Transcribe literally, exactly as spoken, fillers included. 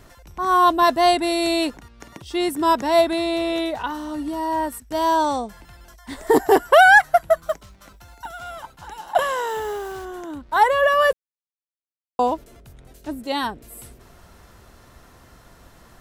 Oh, my baby. She's my baby. Oh, yes, Belle. I don't know what. Let's dance.